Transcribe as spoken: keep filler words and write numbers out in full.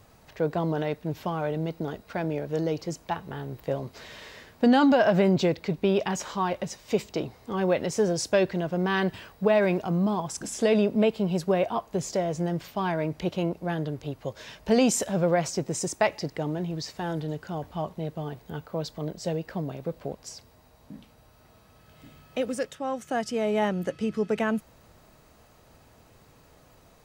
after a gunman opened fire at a midnight premiere of the latest Batman film. The number of injured could be as high as fifty. Eyewitnesses have spoken of a man wearing a mask, slowly making his way up the stairs and then firing, picking random people. Police have arrested the suspected gunman. He was found in a car parked nearby. Our correspondent Zoe Conway reports. It was at twelve thirty a m that people began